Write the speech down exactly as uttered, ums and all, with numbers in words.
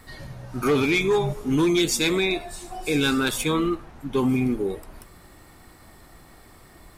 Rodrigo Núñez M. en La Nación Domingo.